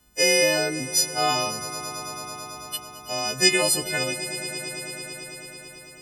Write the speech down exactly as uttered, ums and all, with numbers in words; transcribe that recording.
And um, uh, they can also kind of like